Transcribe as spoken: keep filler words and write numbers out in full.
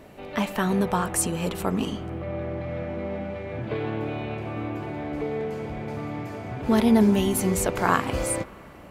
I found the box you hid for me. What an amazing surprise.